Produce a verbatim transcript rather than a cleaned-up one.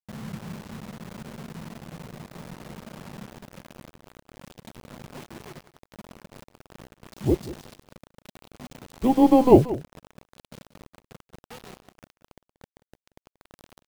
What? No, no, no, no!